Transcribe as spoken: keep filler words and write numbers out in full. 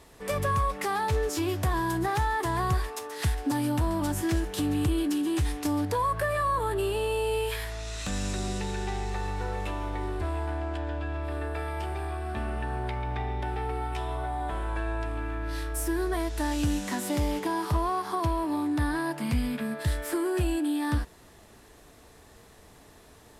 手を感じたなら迷わず君に届くように。冷たい風が頬を撫でる不意にあ